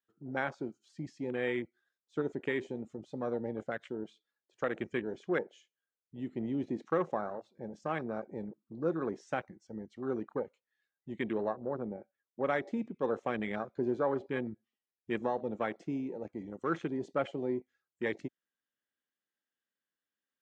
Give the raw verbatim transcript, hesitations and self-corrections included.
massive C C N A certification from some other manufacturers to try to configure a switch. You can use these profiles and assign that in literally seconds. I mean, it's really quick. You can do a lot more than that. What I T people are finding out, because there's always been the involvement of I T, like a university especially, the I T